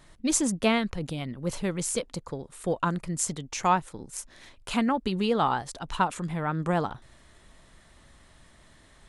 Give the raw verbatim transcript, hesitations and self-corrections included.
Missus Gamp again, with her receptacle for unconsidered trifles, cannot be realised apart from her umbrella.